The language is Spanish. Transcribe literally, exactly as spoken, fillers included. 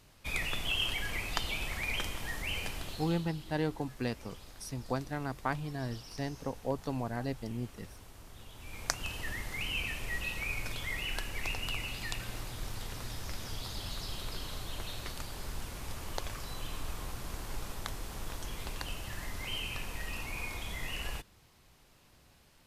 Un inventario completo se encuentra en la página del Centro Otto Morales Benítez.